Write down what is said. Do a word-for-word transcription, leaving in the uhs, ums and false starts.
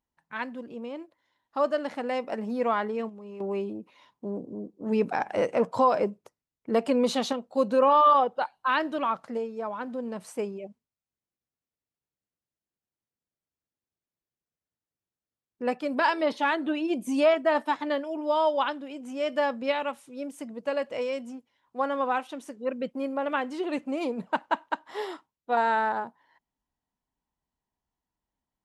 عنده الإيمان، هو ده اللي خلّاه يبقى الhero عليهم وي وي و و ويبقى أ القائد، لكن مش عشان قدرات، عنده العقلية وعنده النفسية. لكن بقى مش عنده إيد زيادة، فإحنا نقول واو عنده إيد زيادة بيعرف يمسك بتلات أيادي، وأنا ما باعرفش أمسك غير باتنين، ما أنا ما عنديش غير اتنين ف